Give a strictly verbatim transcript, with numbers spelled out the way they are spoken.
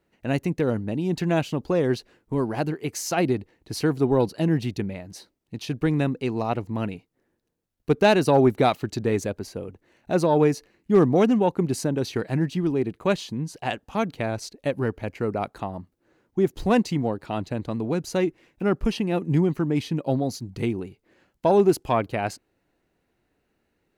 and I think there are many international players who are rather excited to serve the world's energy demands. It should bring them a lot of money. But that is all we've got for today's episode. As always, you are more than welcome to send us your energy-related questions at podcast at rarepetro dot com. We have plenty more content on the website and are pushing out new information almost daily. Follow this podcast